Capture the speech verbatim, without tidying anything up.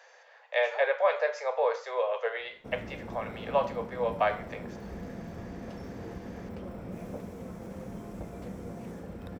And at that point in time, Singapore is still a very active economy. A lot of people, people are buying things.